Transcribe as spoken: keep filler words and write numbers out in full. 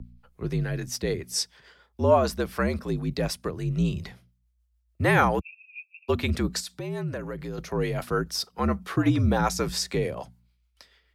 or the United States, laws that frankly we desperately need. Now, looking to expand their regulatory efforts on a pretty massive scale.